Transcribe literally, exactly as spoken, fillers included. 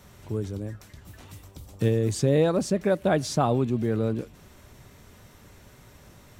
coisa, né? É, isso aí era secretário de saúde de Uberlândia.